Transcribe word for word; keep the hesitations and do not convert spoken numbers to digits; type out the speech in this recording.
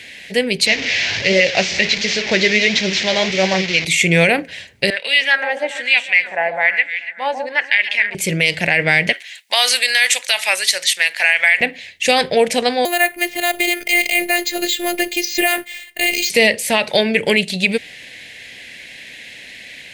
için e, açıkçası koca bir gün çalışmadan duramam diye düşünüyorum. E, o yüzden de mesela şunu yapmaya karar verdim. Bazı günler erken bitirmeye karar verdim. Bazı günler çok daha fazla çalışmaya karar verdim. Şu an ortalama olarak mesela benim e, evden çalışmadaki sürem e, işte saat on bir on iki gibi.